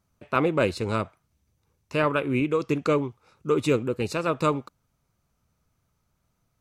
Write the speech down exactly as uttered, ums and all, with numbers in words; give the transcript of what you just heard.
tám mươi bảy trường hợp. Theo Đại úy Đỗ Tiến Công, đội trưởng đội cảnh sát giao thông